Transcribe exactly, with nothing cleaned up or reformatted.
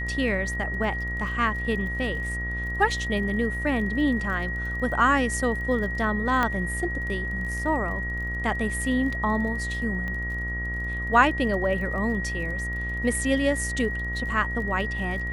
tears that wet the half-hidden face, questioning the new friend meantime with eyes so full of dumb love and sympathy and sorrow that they seemed almost human. Wiping away her own tears, Miss Celia stooped to pat the white head